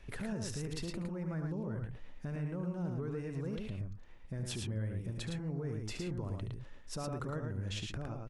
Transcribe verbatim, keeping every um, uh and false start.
Because they have taken away my Lord, and I know not where they have laid him, answered Mary, and turning away, tear-blinded, saw the gardener as she thought.